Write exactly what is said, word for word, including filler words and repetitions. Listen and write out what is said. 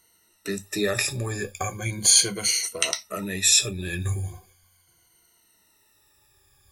Bydd deall mwy am ein sefyllfa yn eu synnu nhw.